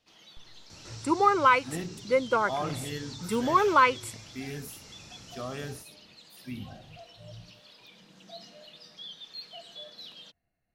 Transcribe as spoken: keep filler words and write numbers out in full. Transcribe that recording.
Do more light Let than darkness. Do more light. Peace, joyous, sweet.